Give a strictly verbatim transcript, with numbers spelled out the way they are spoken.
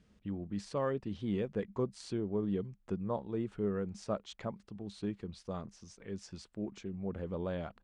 You will be sorry to hear that good Sir William did not leave her in such comfortable circumstances as his fortune would have allowed.